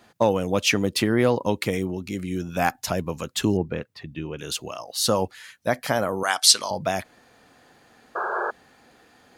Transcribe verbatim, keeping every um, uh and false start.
Oh, and what's your material? Okay, we'll give you that type of a tool bit to do it as well. So that kind of wraps it all back.